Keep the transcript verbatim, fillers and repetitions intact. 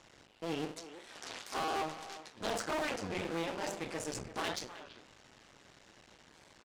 eight. Uh, let's go into the realistic because there's a bunch of